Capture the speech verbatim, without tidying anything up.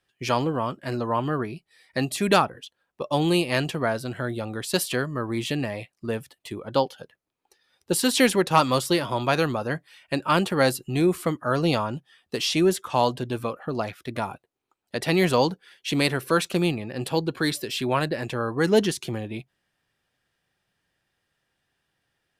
Jean Laurent and Laurent Marie, and two daughters, but only Anne Thérèse and her younger sister, Marie Genet, lived to adulthood. The sisters were taught mostly at home by their mother, and Anne Thérèse knew from early on that she was called to devote her life to God. At ten years old, she made her first communion and told the priest that she wanted to enter a religious community